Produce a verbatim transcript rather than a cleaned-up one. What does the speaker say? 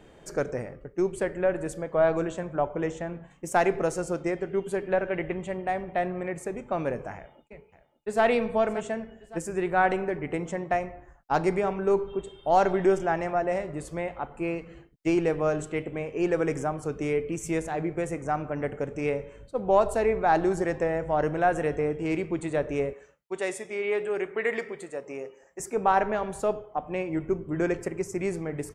करते हैं। तो ट्यूब सेटलर जिसमें कोएगुलेशन, फ्लॉकुलेशन ये सारी प्रोसेस होती है, तो ट्यूब सेटलर का डिटेंशन टाइम टेन मिनट से भी कम रहता है। ओके, ये सारी information this is regarding the detention time. आगे भी हम लोग कुछ और वीडियोस लाने वाले हैं जिसमें आपके जेई लेवल, स्टेट में ए लेवल एग्जाम्स होती है, टीसीएस, आईबीपीएस एग्जाम कंडक्ट करती है। सो so, बहुत सारी वैल्यूज़ रहते हैं, फॉर्मूलाज रहते हैं, थियरी पूछी जाती है, कुछ ऐसी थियरी है जो रिपीटेडली पूछी जाती है। इसके बारे में हम सब अपने यूट्यूब वीडियो लेक्चर की सीरीज़ में डिस्कस